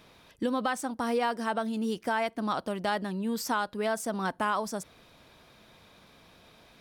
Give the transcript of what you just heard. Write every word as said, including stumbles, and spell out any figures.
Lumabas ang pahayag habang hinihikayat ng mga otoridad ng New South Wales sa mga tao sa